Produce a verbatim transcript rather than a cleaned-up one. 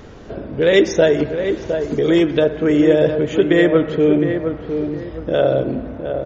Grace, I believe that we uh, we should be able to um, uh,